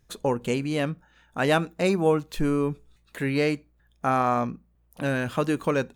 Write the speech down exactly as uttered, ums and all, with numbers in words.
or K V M, I am able to create, um, uh, how do you call it,